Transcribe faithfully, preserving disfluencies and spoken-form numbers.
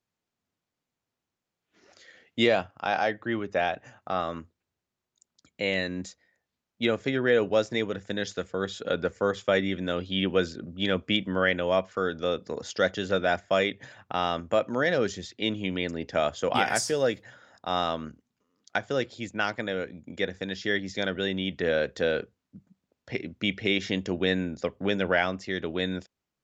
Yeah, I, I agree with that. Um, and you know, Figueiredo wasn't able to finish the first uh, the first fight, even though he was, you know, beating Moreno up for the, the stretches of that fight. Um, but Moreno is just inhumanely tough. So I, I Yes. feel like, um, I feel like he's not going to get a finish here. He's going to really need to to pa be patient to win the win the rounds here to win